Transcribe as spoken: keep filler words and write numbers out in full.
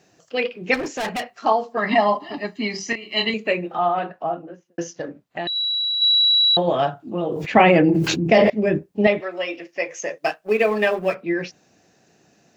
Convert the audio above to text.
Please give us a call for help if you see anything odd on the system. And we'll, uh, we'll try and get with Neighborly to fix it, but we don't know what you're